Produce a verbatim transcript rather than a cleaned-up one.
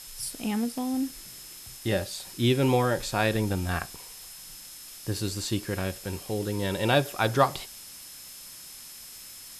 It's Amazon? Yes, even more exciting than that. This is the secret I've been holding in, and I've I've dropped